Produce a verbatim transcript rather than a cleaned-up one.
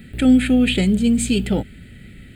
中枢神经系统。